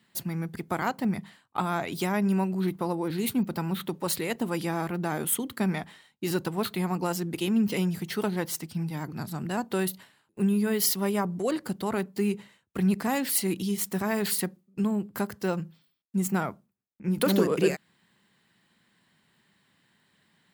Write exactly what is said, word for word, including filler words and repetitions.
с моими препаратами, а я не могу жить половой жизнью, потому что после этого я рыдаю сутками из-за того, что я могла забеременеть, а я не хочу рожать с таким диагнозом, да, то есть у нее есть своя боль, которой ты проникаешься и стараешься, ну, как-то, не знаю, не то, ну, что... Ре...